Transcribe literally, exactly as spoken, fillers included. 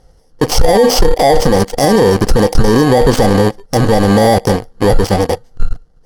The trial ship alternates annually between a Canadian representative and one American representative.